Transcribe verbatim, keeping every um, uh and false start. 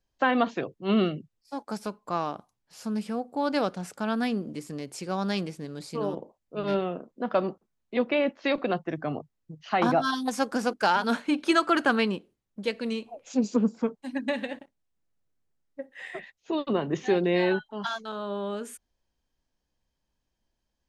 伝えますよ。うん。そっかそっか。その標高では助からないんですね。違わないんですね、虫の。そう。ね。うん。なんか余計強くなってるかも。肺あが。あ、そっかそっか。あの、生き残るために、逆に。そうそうそう。そうなんですよね。ああのー